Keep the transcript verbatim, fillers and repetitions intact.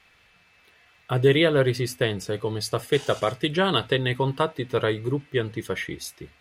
Aderì alla Resistenza e come staffetta partigiana tenne i contatti tra i gruppi antifascisti.